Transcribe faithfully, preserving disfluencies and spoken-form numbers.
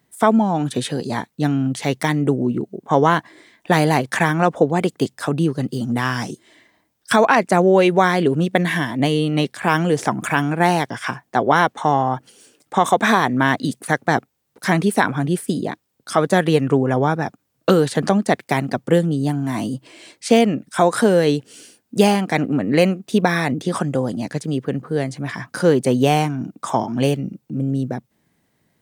เฝ้ามองเฉยๆอะยังใช้การดูอยู่เพราะว่าหลายๆครั้งเราพบว่าเด็กๆเขาดีลกันเองได้เขาอาจจะโวยวายหรือมีปัญหาในในครั้งหรือสองครั้งแรกอะค่ะแต่ว่าพอพอเขาผ่านมาอีกสักแบบครั้งที่สามครั้งที่สี่อะเขาจะเรียนรู้แล้วว่าแบบเออฉันต้องจัดการกับเรื่องนี้ยังไงเช่นเขาเคยแย่งกันเหมือนเล่นที่บ้านที่คอนโดอย่างเงี้ยก็จะมีเพื่อนๆใช่ไหมคะเคยจะแย่งของเล่นมันมีแบบ